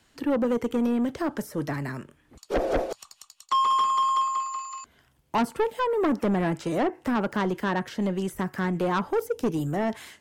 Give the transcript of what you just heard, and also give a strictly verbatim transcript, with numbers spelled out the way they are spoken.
ඔබ වෙත ගැනීමට අප සූදානම්. ඔස්ට්‍රේලියානු මධ්‍යම රජය තාවකාලික ආරක්ෂණ වීසා කාණ්ඩය අහෝසි කිරීම